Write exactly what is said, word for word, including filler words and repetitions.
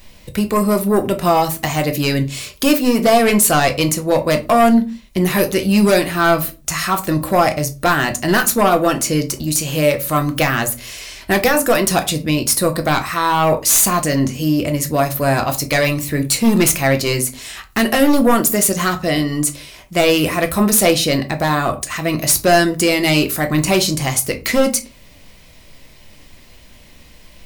people who have walked the path ahead of you, and give you their insight into what went on in the hope that you won't have to have them quite as bad. And that's why I wanted you to hear from Gaz. Now, Gaz got in touch with me to talk about how saddened he and his wife were after going through two miscarriages. And only once this had happened, they had a conversation about having a sperm D N A fragmentation test that could